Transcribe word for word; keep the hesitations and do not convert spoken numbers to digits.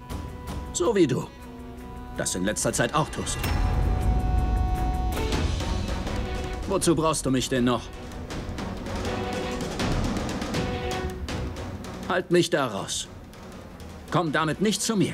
So wie du. Das in letzter Zeit auch tust. Wozu brauchst du mich denn noch? Halt mich da raus. Komm damit nicht zu mir.